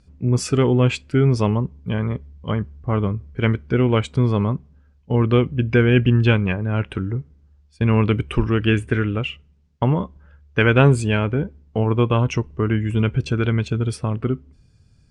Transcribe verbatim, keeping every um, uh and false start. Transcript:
Mısır'a ulaştığın zaman yani ay pardon piramitlere ulaştığın zaman orada bir deveye bineceksin yani her türlü. Seni orada bir turla gezdirirler. Ama deveden ziyade orada daha çok böyle yüzüne peçelere meçelere sardırıp